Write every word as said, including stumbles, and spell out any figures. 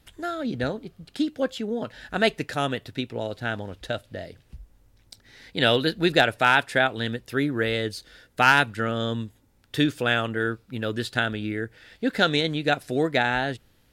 No, you don't. Keep what you want. I make the comment to people all the time on a tough day. You know, we've got a five trout limit, three reds, five drum, two flounder, you know, this time of year. You come in, you got four guys.